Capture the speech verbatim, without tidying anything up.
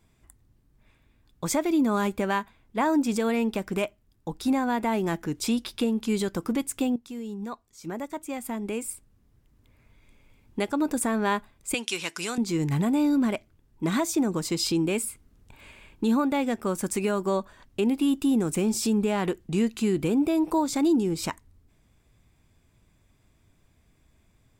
おしゃべりのお相手はラウンジ常連客で沖縄大学地域研究所特別研究員の島田克也さんです。中本さんはせんきゅうひゃくよんじゅうななねん生まれ、那覇市のご出身です。日本大学を卒業後、エヌディーティー の前身である琉球電電公社に入社。